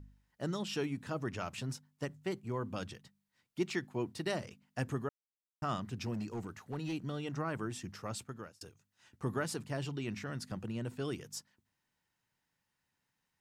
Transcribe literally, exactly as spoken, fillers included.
And they'll show you coverage options that fit your budget. Get your quote today at Progressive dot com to join the over twenty-eight million drivers who trust Progressive. Progressive Casualty Insurance Company and Affiliates.